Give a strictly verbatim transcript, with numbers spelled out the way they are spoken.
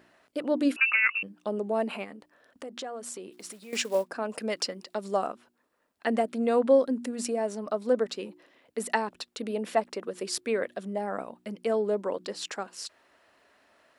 It will be on the one hand, that jealousy is the usual concomitant of love, and that the noble enthusiasm of liberty is apt to be infected with a spirit of narrow and illiberal distrust.